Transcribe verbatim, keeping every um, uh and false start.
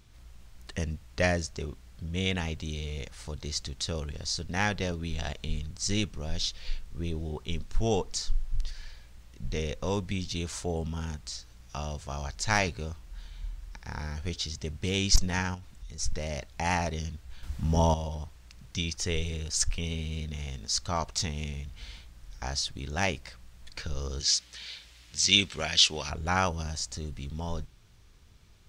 and that's the main idea for this tutorial. So now that we are in ZBrush, we will import the O B J format of our tiger, uh, which is the base now, instead adding more detail, skin and sculpting as we like, because ZBrush will allow us to be more